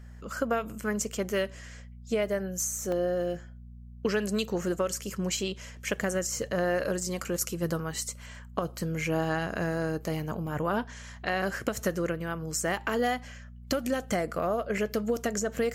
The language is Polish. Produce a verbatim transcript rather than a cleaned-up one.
Chyba w momencie, kiedy jeden z urzędników dworskich musi przekazać rodzinie królewskiej wiadomość o tym, że Diana umarła. Chyba wtedy uroniła muzę, ale to dlatego, że to było tak zaprojektowane,